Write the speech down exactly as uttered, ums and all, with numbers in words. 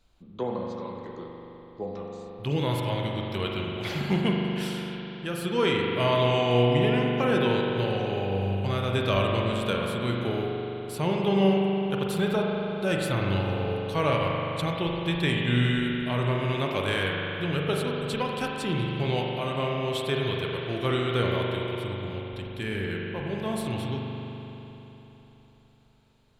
どうなんですかあの曲、ボンタンス。どうなんすかあの曲って言われてもいやすごいあのミレニアムパレードのこの間出たアルバム自体はすごいこうサウンドのやっぱ常田大樹さんのカラーがちゃんと出ているアルバムの中で、でもやっぱりすごい一番キャッチーにこのアルバムをしているのってやっぱりボーカルだよなっていうことをすごく思っていて、まあ、ボンダンスもすごく